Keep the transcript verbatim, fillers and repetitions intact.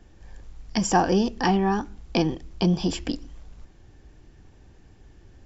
S L A Aira and N H B